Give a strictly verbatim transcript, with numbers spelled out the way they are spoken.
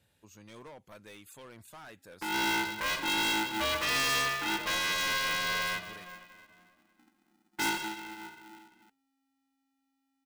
in Europa dei foreign fighters.